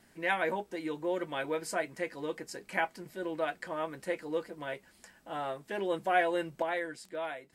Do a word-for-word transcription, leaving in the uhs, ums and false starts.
Now I hope that you'll go to my website and take a look. It's at captain fiddle dot com and take a look at my uh, Fiddle and Violin Buyer's Guide.